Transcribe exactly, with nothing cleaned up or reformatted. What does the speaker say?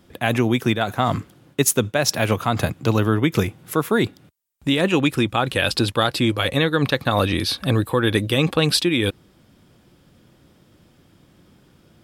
agile weekly dot com. It's the best Agile content delivered weekly for free. The Agile Weekly podcast is brought to you by Integrum Technologies and recorded at Gangplank Studios.